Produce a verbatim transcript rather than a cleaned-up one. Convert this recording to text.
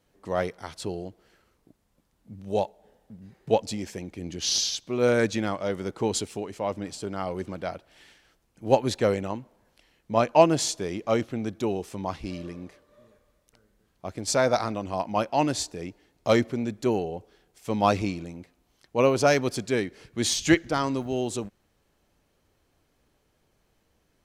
great at all. What what do you think? And just splurging out over the course of forty-five minutes to an hour with my dad. What was going on? My honesty opened the door for my healing. I can say that hand on heart. My honesty opened the door for my healing. What I was able to do was strip down the walls of